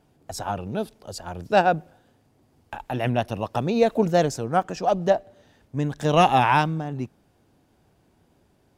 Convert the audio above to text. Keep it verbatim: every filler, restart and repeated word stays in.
أسعار النفط، أسعار الذهب، العملات الرقمية، كل ذلك سنناقش، وأبدأ من قراءة عامة